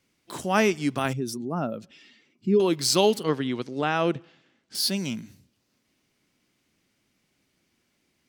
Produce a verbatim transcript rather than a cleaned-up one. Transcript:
quiet you by his love. He will exult over you with loud singing.